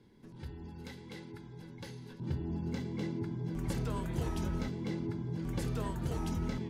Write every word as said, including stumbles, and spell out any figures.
C'est un contenu, c'est un contenu.